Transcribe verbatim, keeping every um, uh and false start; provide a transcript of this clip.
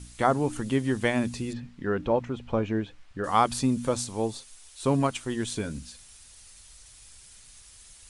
God will forgive your vanities, your adulterous pleasures, your obscene festivals, so much for your sins.